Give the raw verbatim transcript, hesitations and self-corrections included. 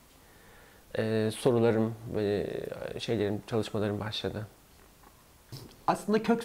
Ee, sorularım, e, şeylerim, çalışmalarım başladı. Aslında kök